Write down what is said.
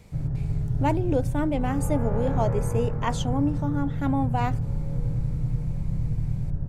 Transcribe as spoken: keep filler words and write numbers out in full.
ولی لطفاً به محض وقوع حادثه از شما میخواهم همان وقت